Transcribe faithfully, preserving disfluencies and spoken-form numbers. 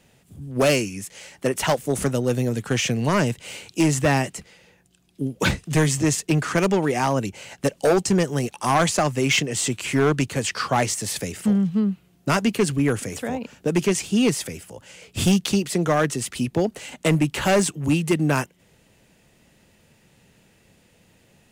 ways that it's helpful for the living of the Christian life is that there's this incredible reality that ultimately our salvation is secure because Christ is faithful. Mm-hmm. Not because we are faithful, right. but because he is faithful. He keeps and guards his people, and because we did not